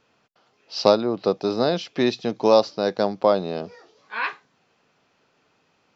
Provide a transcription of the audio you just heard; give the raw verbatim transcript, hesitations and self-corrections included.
салют а ты знаешь песню классная компания